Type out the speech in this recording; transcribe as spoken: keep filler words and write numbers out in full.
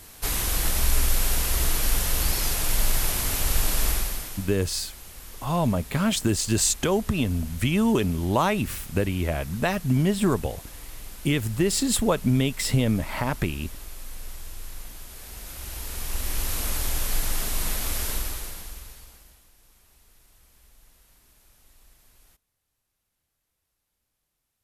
This, oh my gosh, this dystopian view in life that he had, that miserable. If this is what makes him happy,